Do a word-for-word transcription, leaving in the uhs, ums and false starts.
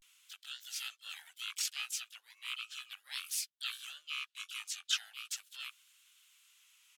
The book is unveiled at the expense of the remaining human race. A young ape begins a journey to fight.